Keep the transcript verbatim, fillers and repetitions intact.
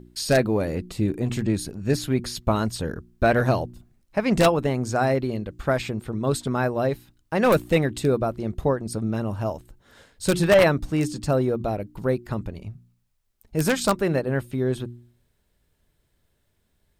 segue to introduce this week's sponsor, BetterHelp. Having dealt with anxiety and depression for most of my life, I know a thing or two about the importance of mental health. So today I'm pleased to tell you about a great company. Is there something that interferes with